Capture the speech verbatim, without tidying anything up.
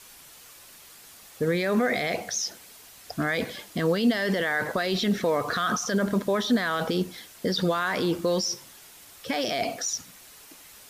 three over x. All right, and we know that our equation for a constant of proportionality is y equals kx.